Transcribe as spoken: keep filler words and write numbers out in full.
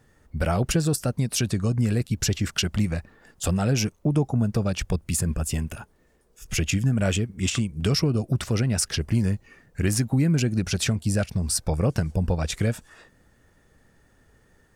Brał przez ostatnie trzy tygodnie leki przeciwkrzepliwe, co należy udokumentować podpisem pacjenta. W przeciwnym razie, jeśli doszło do utworzenia skrzepliny, ryzykujemy, że gdy przedsionki zaczną z powrotem pompować krew,